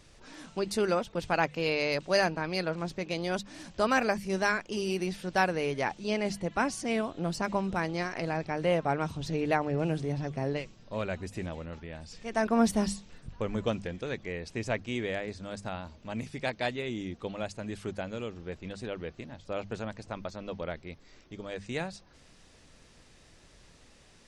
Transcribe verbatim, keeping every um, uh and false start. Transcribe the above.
muy chulos, pues para que puedan también los más pequeños tomar la ciudad y disfrutar de ella. Y en este paseo nos acompaña el alcalde de Palma, José Guilá. Muy buenos días, alcalde. Hola, Cristina, buenos días. ¿Qué tal, cómo estás? Pues muy contento de que estéis aquí y veáis, ¿no?, esta magnífica calle y cómo la están disfrutando los vecinos y las vecinas, todas las personas que están pasando por aquí. Y como decías...